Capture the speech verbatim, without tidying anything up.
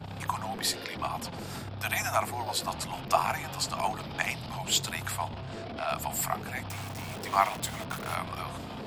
economische klimaat. De reden daarvoor was dat Lotharingen, dat is de oude mijnbouwstreek van, uh, van Frankrijk, die, die, die waren natuurlijk uh,